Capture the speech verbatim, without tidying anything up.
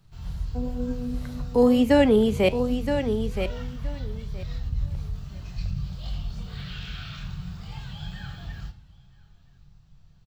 Wyddwn i ddim. Wyddwn i ddim.